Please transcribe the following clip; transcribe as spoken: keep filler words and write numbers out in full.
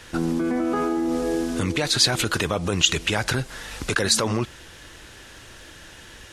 În piață se află câteva bănci de piatră pe care stau mult